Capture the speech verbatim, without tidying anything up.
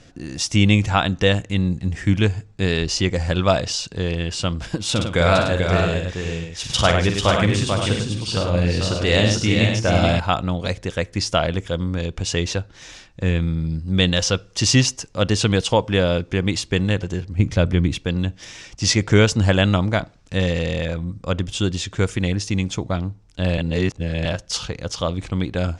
stigning har endda en, en hylde øh, cirka halvvejs, øh, som, som, som gør, at, gør, at, at som trækker lidt fra gennemsnitsprocenten. Så, øh, så det er en stigning, der har nogle rigtig, rigtig stejle, grimme øh, passager. Øhm, men altså til sidst, og det som jeg tror bliver, bliver mest spændende, eller det som helt klart bliver mest spændende, de skal køre sådan en halvanden omgang, øh, og det betyder, at de skal køre finalestigning to gange, øh, er treogtredive kilometer